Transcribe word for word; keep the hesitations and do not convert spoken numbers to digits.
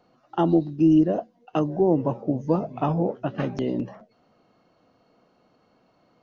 amubwira agomba kuva aho akagenda